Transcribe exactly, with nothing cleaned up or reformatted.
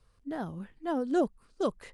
No, no, look, look.